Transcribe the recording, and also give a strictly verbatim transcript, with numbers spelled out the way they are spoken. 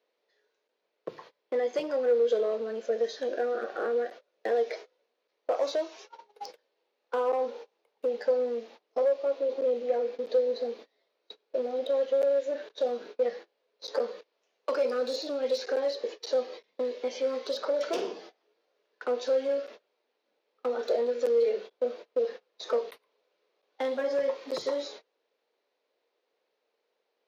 And I think I'm gonna lose a lot of money for this. I, I, I, I like, but also, I'll become other copies. Maybe I'll be doing some the montage or whatever. So yeah, let's go. Okay, now this is my disguise. So if you want this color code, I'll tell you um, at the end of the video. So yeah, let's go. And by the way, this is